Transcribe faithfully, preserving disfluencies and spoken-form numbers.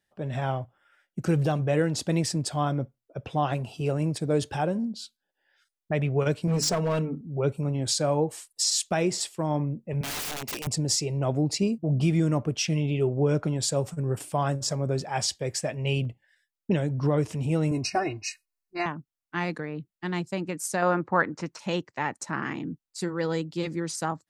and how you could have done better, and spending some time applying healing to those patterns, maybe working with someone, working on yourself. Space from imagining to intimacy and novelty will give you an opportunity to work on yourself and refine some of those aspects that need, you know, growth and healing and change. Yeah, I agree. And I think it's so important to take that time to really give yourself